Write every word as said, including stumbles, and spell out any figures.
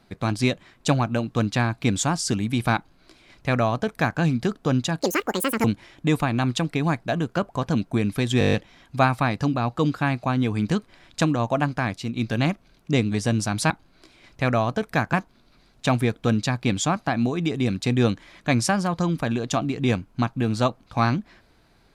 toàn diện trong hoạt động tuần tra, kiểm soát, xử lý vi phạm. Theo đó, tất cả các hình thức tuần tra kiểm soát của cảnh sát giao thông đều phải nằm trong kế hoạch đã được cấp có thẩm quyền phê duyệt và phải thông báo công khai qua nhiều hình thức, trong đó có đăng tải trên Internet để người dân giám sát. Theo đó, tất cả các trong việc tuần tra kiểm soát tại mỗi địa điểm trên đường, cảnh sát giao thông phải lựa chọn địa điểm mặt đường rộng, thoáng,